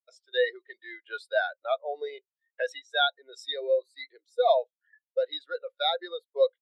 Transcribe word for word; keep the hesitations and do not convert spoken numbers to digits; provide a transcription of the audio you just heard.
today who can do just that. Not only has he sat in the C O O seat himself, but he's written a fabulous book